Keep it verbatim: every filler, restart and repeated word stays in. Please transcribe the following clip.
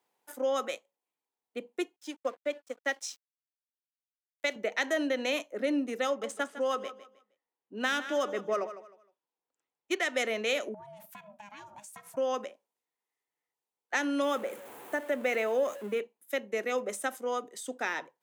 Nafroɓe ɗe pecci ko pecce tati fedde adande nde rendi rewɓe safroɓe naatoɓe bolok. ɗiɗaɓere nde woni fedde rewɓe safroɓe ɗannoɓe. tataɓere o nde fedde rewɓe safroɓe sukaɓe.